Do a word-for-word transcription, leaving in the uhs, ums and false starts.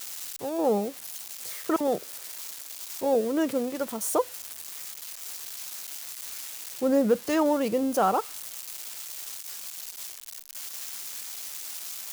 어. 그럼 어, 오늘 경기도 봤어? 오늘 몇 대 영으로 이겼는지 알아?